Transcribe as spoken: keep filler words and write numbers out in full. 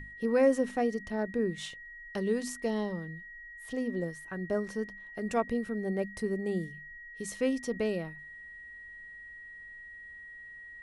He wears a faded tarbouche, a loose gown, sleeveless and belted and dropping from the neck to the knee. His feet are bare.